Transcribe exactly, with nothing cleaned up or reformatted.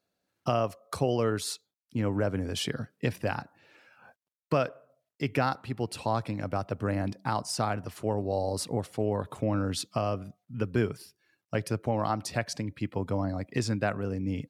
of Kohler's, you know, revenue this year, if that. But it got people talking about the brand outside of the four walls or four corners of the booth, like to the point where I'm texting people going like, isn't that really neat?